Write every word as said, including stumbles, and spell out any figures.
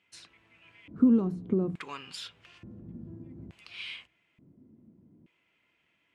who lost loved ones.